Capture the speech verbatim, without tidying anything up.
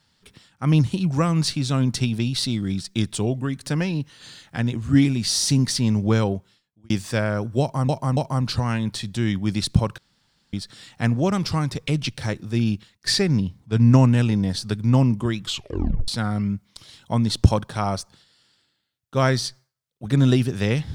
I mean, he runs his own T V series, It's All Greek to Me, and it really sinks in well with uh, what I'm what I'm what I'm trying to do with this podcast, and what I'm trying to educate the Xeni, the non-Hellenists, the non-Greeks um, on this podcast. Guys, we're going to leave it there.